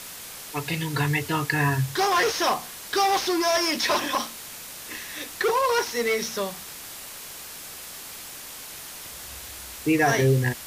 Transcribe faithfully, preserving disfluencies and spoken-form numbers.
Porque nunca me toca. ¿Cómo eso? ¿Cómo subió ahí el chorro? ¿Cómo hacen eso? Tírate una.